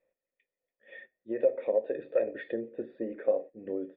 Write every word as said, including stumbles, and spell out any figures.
Jeder Karte ist ein bestimmtes Seekarten-Null